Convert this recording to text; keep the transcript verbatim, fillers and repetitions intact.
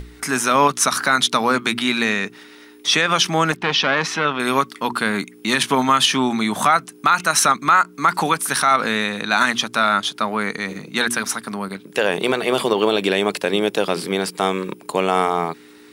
לזהות שחקן שאתה רואה בגיל שבע, שמונה, תשע, עשר, ולראות, אוקיי, יש פה משהו מיוחד, מה אתה שם, מה, מה קורה אצלך אה, לעין שאתה, שאתה רואה אה, ילד צריך לשחק כדורגל? תראה, אם, אם אנחנו מדברים על הגילאים הקטנים יותר, אז מן הסתם כל ה...